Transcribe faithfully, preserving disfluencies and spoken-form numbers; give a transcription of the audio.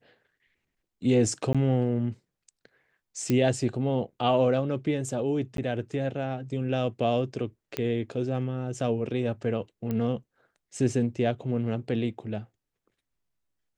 Y es como, sí, así como ahora uno piensa, uy, tirar tierra de un lado para otro, qué cosa más aburrida, pero uno se sentía como en una película.